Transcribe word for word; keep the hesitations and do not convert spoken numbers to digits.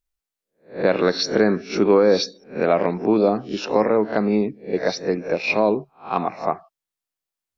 Per l'extrem sud-oest de la Rompuda discorre el camí de Castellterçol a Marfà.